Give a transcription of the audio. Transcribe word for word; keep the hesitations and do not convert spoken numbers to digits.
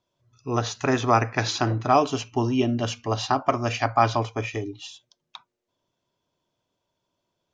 Les tres barques centrals es podien desplaçar per deixar pas als vaixells.